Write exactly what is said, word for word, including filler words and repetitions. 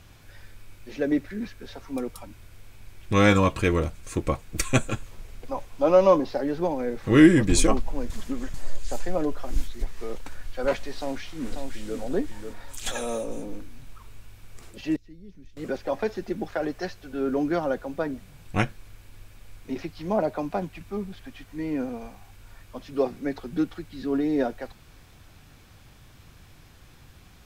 Je la mets plus parce que ça fout mal au crâne. Ouais, non, après, voilà, faut pas. non, non, non, non, mais sérieusement. Faut, oui, oui, bien sûr. Tout, ça fait mal au crâne. C'est-à-dire que j'avais acheté ça en Chine, sans que j'y demandais. Euh, j'ai essayé, je me suis dit, parce qu'en fait, c'était pour faire les tests de longueur à la campagne. Ouais. Mais effectivement, à la campagne, tu peux, parce que tu te mets. Euh, quand tu dois mettre deux trucs isolés à quatre